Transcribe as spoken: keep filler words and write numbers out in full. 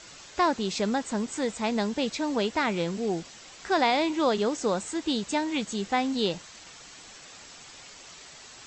到底什么层次才能被称为大人物？克莱恩若有所思地将日记翻页。